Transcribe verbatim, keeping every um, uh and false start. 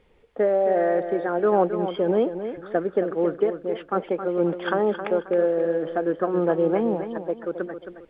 Euh, ces gens-là ont démissionné. Vous savez qu'il y a une grosse dette, mais je pense qu'il y a une crainte là, que ça le tombe dans les mains. Ça fait qu'automatiquement.